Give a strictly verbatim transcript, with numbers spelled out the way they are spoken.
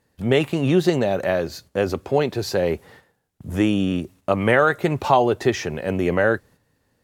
making using that as as a point to say the American politician and the American